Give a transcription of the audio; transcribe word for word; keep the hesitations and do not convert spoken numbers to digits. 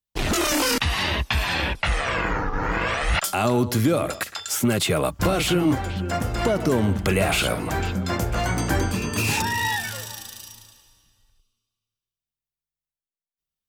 Outwork. Сначала пашем, потом пляшем.